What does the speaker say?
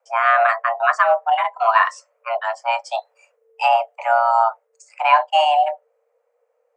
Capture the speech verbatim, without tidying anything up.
ya bastante masa muscular como grasa. Entonces sí, eh, pero creo que él